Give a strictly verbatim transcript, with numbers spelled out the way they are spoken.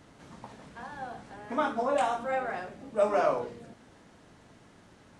Oh, uh, come on, pull it out. Row row. Row row.